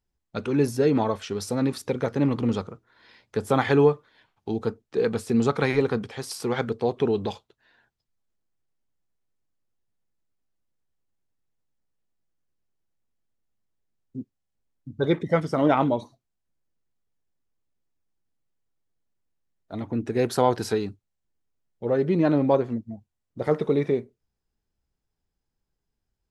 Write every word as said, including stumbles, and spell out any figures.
هتقولي ازاي؟ معرفش، بس انا نفسي ترجع تاني من غير مذاكره. كانت سنه حلوه، وكانت بس المذاكره هي اللي كانت بتحس الواحد بالتوتر والضغط. انت جبت كام في ثانويه عامه اصلا؟ انا كنت جايب سبعة وتسعين. قريبين يعني من بعض في المجموع. دخلت كليه ايه؟